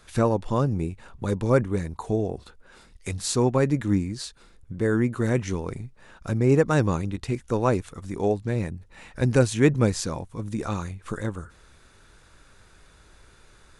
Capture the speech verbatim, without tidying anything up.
fell upon me, my blood ran cold. And so by degrees, very gradually, I made up my mind to take the life of the old man, and thus rid myself of the eye forever.